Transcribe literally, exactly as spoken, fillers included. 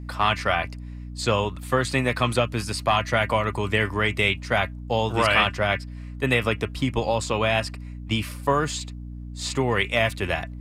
contract. So the first thing that comes up is the Spot Track article. They're great. They track all of these right. contracts. Then they have like the People Also Ask. The first story after that